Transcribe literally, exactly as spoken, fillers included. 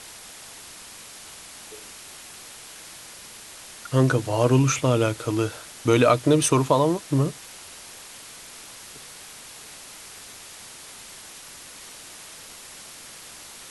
Kanka varoluşla alakalı. Böyle aklında bir soru falan var mı?